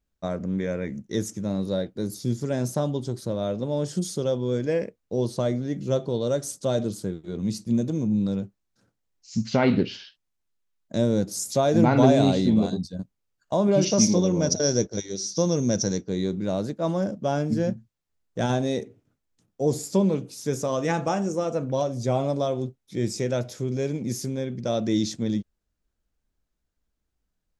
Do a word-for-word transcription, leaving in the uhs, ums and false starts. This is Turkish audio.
Vardım bir ara eskiden özellikle. Sülfür Ensemble çok severdim ama şu sıra böyle o saygıdelik rock olarak Strider seviyorum. Hiç dinledin mi bunları? Strider. Evet, Strider Ben de bunu bayağı hiç iyi duymadım. bence. Ama birazcık Hiç daha stoner duymadım abi. metal'e de kayıyor. Stoner metal'e kayıyor birazcık ama Hı hı. bence yani o stoner kitlesi aldı. Yani bence zaten bazı canlılar bu şeyler türlerin isimleri bir daha değişmeli.